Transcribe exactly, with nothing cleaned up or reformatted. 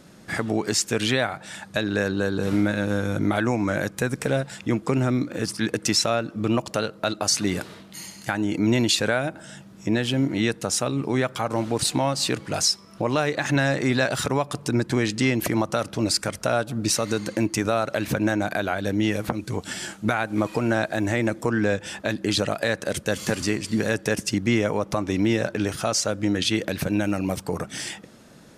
يحبوا استرجاع المعلومة التذكرة يمكنهم الاتصال بالنقطة الأصلية، يعني منين الشراء ينجم يتصل ويقع الرومبورسمون سير بلاس. والله احنا الى اخر وقت متواجدين في مطار تونس كرتاج بصدد انتظار الفنانه العالميه، فهمتوا، بعد ما كنا انهينا كل الاجراءات الترتيبيه والتنظيميه اللي خاصه بمجيء الفنانه المذكوره.